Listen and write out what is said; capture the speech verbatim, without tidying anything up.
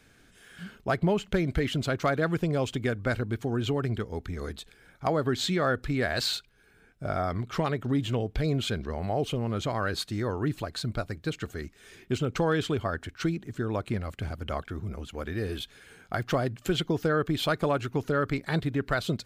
Like most pain patients, I tried everything else to get better before resorting to opioids. However, C R P S, um, chronic regional pain syndrome, also known as R S D or reflex sympathetic dystrophy, is notoriously hard to treat if you're lucky enough to have a doctor who knows what it is. I've tried physical therapy, psychological therapy, antidepressants,